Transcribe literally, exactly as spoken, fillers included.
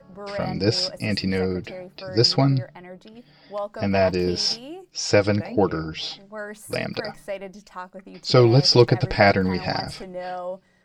from this antinode to this one, and that is seven quarters lambda. So let's look at the pattern we have.